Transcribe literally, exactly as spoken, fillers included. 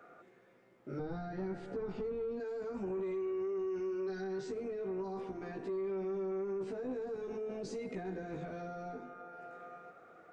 ما يفتح الله للناس من رحمة فلا ممسك لها